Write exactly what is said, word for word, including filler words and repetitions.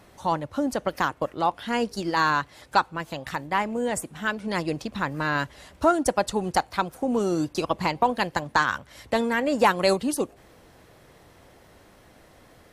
คอเนี่ยเพิ่งจะประกาศปลดล็อกให้กีฬากลับมาแข่งขันได้เมื่อสิบห้ามิถุนายนที่ผ่านมาเพิ่งจะประชุมจัดทำคู่มือเกี่ยวกับแผนป้องกันต่างๆดังนั้นเนี่ยอย่างเร็วที่สุด